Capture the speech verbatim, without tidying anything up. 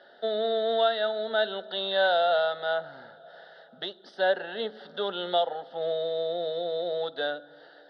ويوم القيامة بئس الرفد المرفود